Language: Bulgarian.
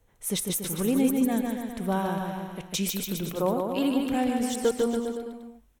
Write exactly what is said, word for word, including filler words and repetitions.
Съществува ли наистина това чистото добро или го правим, защото